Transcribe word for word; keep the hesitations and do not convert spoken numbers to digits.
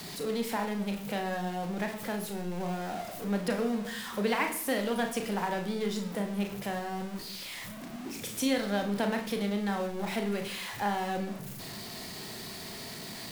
تقولي فعلا هيك مركز ومدعوم، وبالعكس لغتك العربية جدا هيك كتير متمكنة منها وحلوة.